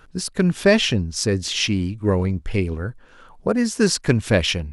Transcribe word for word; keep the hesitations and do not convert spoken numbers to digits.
"This confession," said she, growing paler. "What is this confession?"